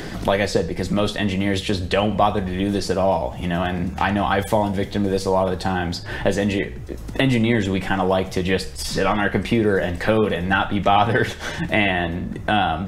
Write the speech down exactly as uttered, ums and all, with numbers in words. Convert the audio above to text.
Like I said, because most engineers just don't bother to do this at all, you know, and I know I've fallen victim to this a lot of the times. As engi engineers, we kind of like to just sit on our computer and code and not be bothered. And um,